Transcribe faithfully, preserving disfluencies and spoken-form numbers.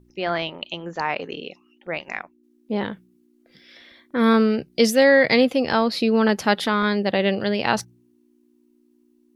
feeling anxiety right now. Yeah. Um, is there anything else you want to touch on that I didn't really ask?